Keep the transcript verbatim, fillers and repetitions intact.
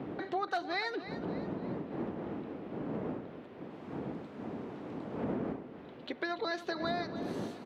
Putas, ven. ¿Qué pedo con este güey?